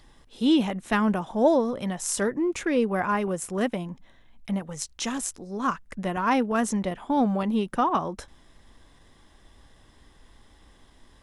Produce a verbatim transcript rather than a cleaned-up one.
He had found a hole in a certain tree where I was living, and it was just luck that I wasn't at home when he called.